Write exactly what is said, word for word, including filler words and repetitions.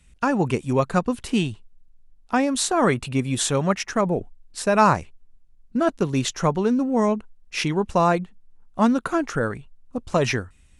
I will get you a cup of tea." "I am sorry to give you so much trouble," said I. "Not the least trouble in the world," she replied. "On the contrary, a pleasure."